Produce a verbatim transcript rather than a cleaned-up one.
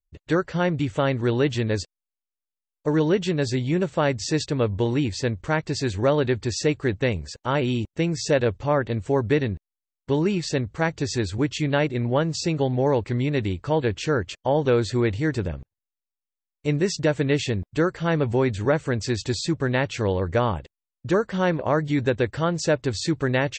Durkheim defined religion as a religion is a unified system of beliefs and practices relative to sacred things, that is, things set apart and forbidden, beliefs and practices which unite in one single moral community called a church, all those who adhere to them. In this definition, Durkheim avoids references to supernatural or God. Durkheim argued that the concept of supernatural